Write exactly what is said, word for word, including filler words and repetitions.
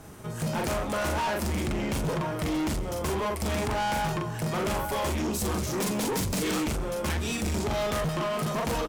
I got my eyes on you, okay. Come on, play wild. My love for you so true, okay. I give you all of my